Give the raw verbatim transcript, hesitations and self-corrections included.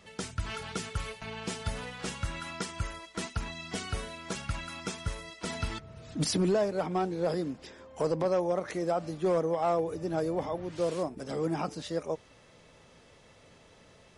bismillaahi raxmaani raxiim qodobada wararka idaacadda jowhar oo caawa idin hayo waxa ugu dooro madaxweyne xasan sheekh